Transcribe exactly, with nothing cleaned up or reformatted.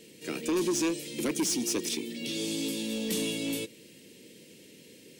K televize dva tisíce tři.